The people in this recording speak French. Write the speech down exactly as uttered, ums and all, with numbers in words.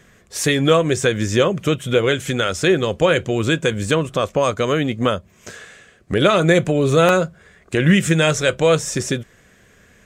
ses normes et sa vision, puis toi, tu devrais le financer et non pas imposer ta vision du transport en commun uniquement. Mais là, en imposant que lui, il financerait pas si c'est